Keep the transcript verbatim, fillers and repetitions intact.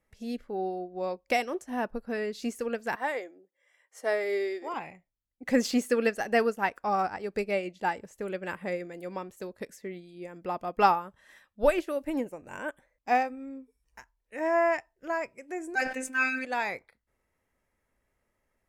people were getting onto her because she still lives at home. So why? Because she still lives at, there was like, oh, at your big age, like you're still living at home and your mum still cooks for you and blah blah blah. What is your opinions on that? Um, uh, like there's no, there's no like,